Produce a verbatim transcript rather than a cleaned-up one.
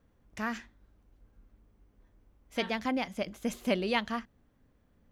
ค่ะเสร็จยังคะเนี่ยเสร็จเสร็จเสร็จหรือยังคะ